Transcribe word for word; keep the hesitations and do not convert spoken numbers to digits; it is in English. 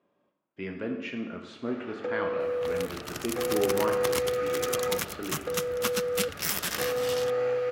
The invention of smokeless powder rendered the big bore rifle obsolete.